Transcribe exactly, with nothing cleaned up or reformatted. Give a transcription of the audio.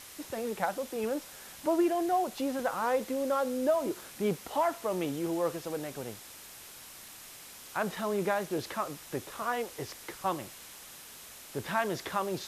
These things and cast out demons, but we don't know. Jesus, I do not know you. Depart from me, you who workers of iniquity. I'm telling you guys, there's the time is coming. The time is coming